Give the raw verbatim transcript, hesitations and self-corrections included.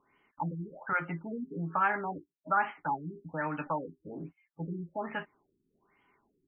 and the water of the deep environment lifespan of their laboratory will be in front of